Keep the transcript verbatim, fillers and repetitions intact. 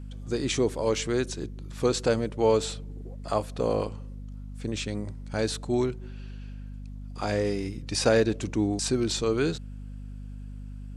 The issue of Auschwitz, it, first time it was after finishing high school. I decided to do civil service.